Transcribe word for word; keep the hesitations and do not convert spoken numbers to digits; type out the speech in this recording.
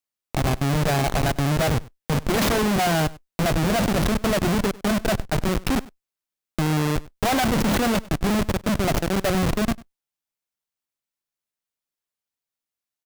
a la primera, a la primera vez. Porque esa es la, la primera situación con la que tú te encuentras aquí en Chile. Eh, todas las decisiones que tienen, por ejemplo, la segunda dimensión,